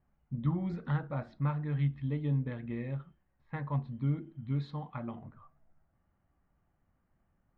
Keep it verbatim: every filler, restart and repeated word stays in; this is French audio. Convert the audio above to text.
douze impasse Marguerite Leyenberger, cinquante-deux, deux cents à Langres